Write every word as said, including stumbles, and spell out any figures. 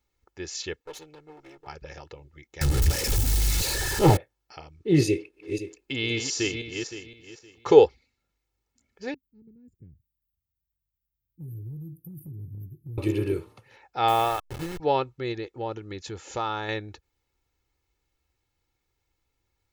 this ship was in the movie. Why the hell don't we get to play it? Oh, um, easy, easy, easy, easy, easy. Cool. Is it? What did you do? Uh, he want me to, wanted me to find